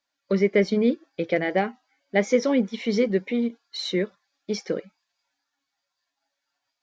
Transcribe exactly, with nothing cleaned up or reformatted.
Aux États-Unis et Canada, la saison est diffusée depuis sur History.